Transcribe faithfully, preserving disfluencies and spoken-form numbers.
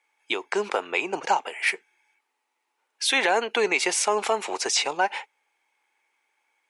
又根本没那么大本事。虽然对那些三番五次前来